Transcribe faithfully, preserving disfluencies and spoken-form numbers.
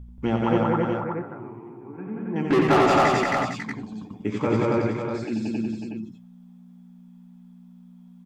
Mais après, même les parents, les frères,